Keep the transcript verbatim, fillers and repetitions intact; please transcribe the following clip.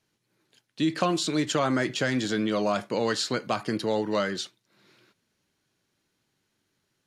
Do you constantly try and make changes in your life but always slip back into old ways?